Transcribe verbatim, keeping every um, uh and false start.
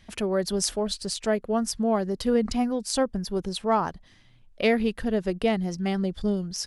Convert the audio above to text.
Afterwards was forced to strike once more the two entangled serpents with his rod, ere he could have again his manly plumes.